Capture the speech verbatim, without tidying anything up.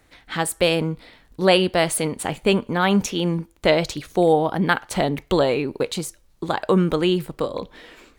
has been Labour since, I think, nineteen thirty-four, and that turned blue, which is like unbelievable.